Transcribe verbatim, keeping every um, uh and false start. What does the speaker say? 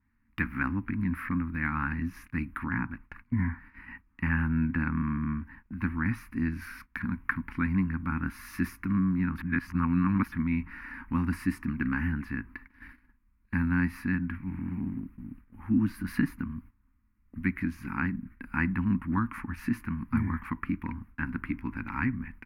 developing in front of their eyes, they grab it. Yeah. And um, the rest is kind of complaining about a system. You know, there's no one to me, well, the system demands it. And I said, who's the system? Because I, I don't work for a system. I work for people and the people that I met.